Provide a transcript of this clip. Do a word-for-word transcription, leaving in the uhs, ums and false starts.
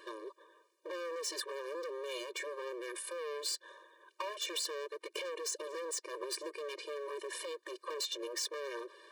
Uh, while Missus Welland and May drew on their furs, Archer saw that the Countess Olenska was looking at him with a faintly questioning smile.